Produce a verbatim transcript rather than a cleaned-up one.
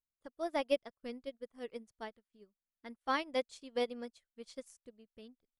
Suppose I get acquainted with her in spite of you, and find that she very much wishes to be painted.